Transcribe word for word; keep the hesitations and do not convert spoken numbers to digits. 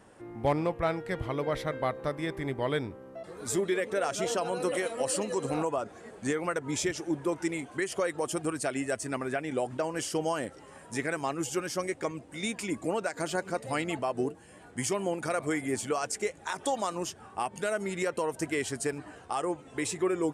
বন্যপ্রাণকে ভালোবাসার বার্তা দিয়ে তিনি বলেন, জু ডিরেক্টর আশিস সামন্তকে অসংখ্য ধন্যবাদ। যেরকম একটা বিশেষ উদ্যোগ তিনি বেশ কয়েক বছর ধরে চালিয়ে যাচ্ছেন। আমরা জানি লকডাউনের সময়ে যেখানে মানুষজনের সঙ্গে কমপ্লিটলি কোনো দেখা সাক্ষাৎ হয়নি, বাবুর ভীষণ মন খারাপ হয়ে গিয়েছিল। আজকে এত মানুষ, আপনারা মিডিয়ার তরফ থেকে এসেছেন, আরও বেশি করে লোক